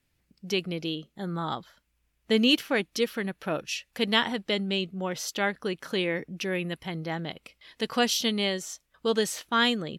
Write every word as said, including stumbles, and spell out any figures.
dignity, and love. The need for a different approach could not have been made more starkly clear during the pandemic. The question is, will this finally